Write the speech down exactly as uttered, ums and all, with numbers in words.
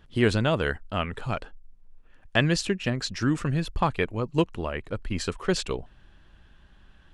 Here's another, uncut." And Mister Jenks drew from his pocket what looked like a piece of crystal.